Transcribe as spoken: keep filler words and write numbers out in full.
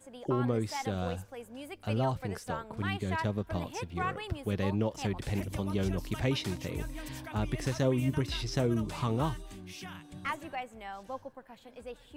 almost uh, a laughing stock when you go to other parts of Europe where they're not so dependent upon the own occupation thing, uh, because they say, oh, you British are so hung up. As you guys know, vocal percussion is a huge